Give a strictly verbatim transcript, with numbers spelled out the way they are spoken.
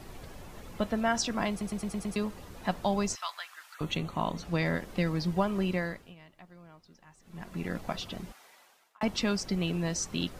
But the masterminds have always felt like group coaching calls where there was one leader and everyone else was asking that leader a question. I chose to name this the